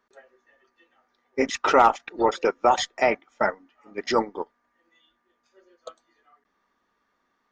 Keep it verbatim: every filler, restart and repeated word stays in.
Its craft was the vast egg found in the jungle.